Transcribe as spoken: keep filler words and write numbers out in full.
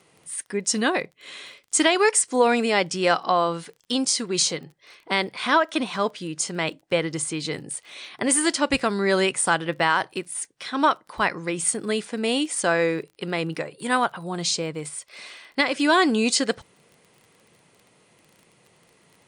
It's good to know. Today we're exploring the idea of intuition and how it can help you to make better decisions. And this is a topic I'm really excited about. It's come up quite recently for me, so it made me go, you know what, I want to share this. Now, if you are new to the